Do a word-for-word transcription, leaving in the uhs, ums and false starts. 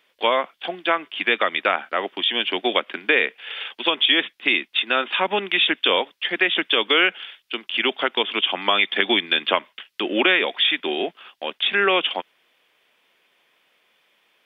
성장 기대감이다라고 보시면 좋을 것 같은데 우선 지에스티 지난 사 분기 실적 최대 실적을 좀 기록할 것으로 전망이 되고 있는 점, 또 올해 역시도 어, 칠러 전